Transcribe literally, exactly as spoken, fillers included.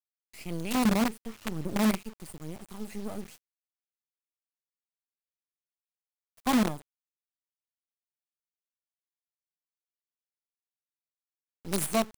خلاني ان انا افتحها وادوق منها حته صغيره، طعمه حلو قوي. حمر بالظبط